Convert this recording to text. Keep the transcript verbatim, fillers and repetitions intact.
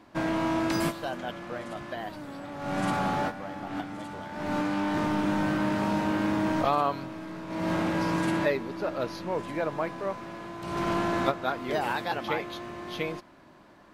I decided not to bring my fastest. I bring my McLaren. Um. Hey, what's up? Uh, Smoke, you got a mic, bro? Not, not you. Yeah, I got a mic. Change.